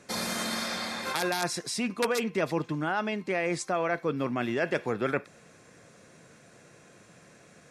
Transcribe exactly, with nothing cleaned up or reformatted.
A las cinco veinte, afortunadamente a esta hora con normalidad, de acuerdo al reporte